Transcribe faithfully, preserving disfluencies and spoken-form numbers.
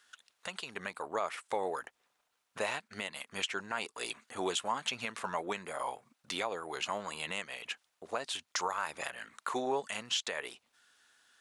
thinking to make a rush forward. That minute, Mister Knightley, who was watching him from a window, the other was only an image, lets drive at him, cool and steady.